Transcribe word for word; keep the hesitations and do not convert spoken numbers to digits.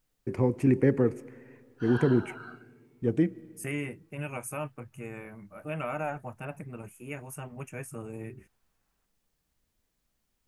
Red Hot Chili Peppers, me gusta mucho. ¿Y a ti? Sí, tienes razón, porque, bueno, ahora como están las tecnologías, usan mucho eso de